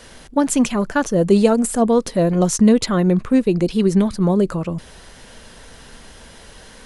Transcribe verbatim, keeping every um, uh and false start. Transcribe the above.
Once in Calcutta, the young subaltern lost no time in proving that he was not a mollycoddle.